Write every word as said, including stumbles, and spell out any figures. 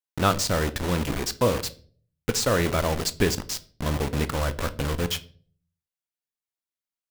Not sorry to lend you his clothes, but sorry about all this business, mumbled Nikolai Parfenovitch.